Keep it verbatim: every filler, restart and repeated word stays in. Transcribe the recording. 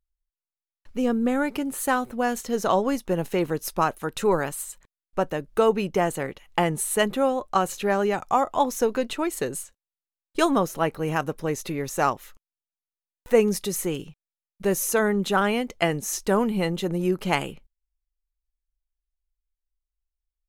The American Southwest has always been a favorite spot for tourists, but the Gobi Desert and Central Australia are also good choices. You'll most likely have the place to yourself. Things to see: the CERN Giant and Stonehenge in the U K.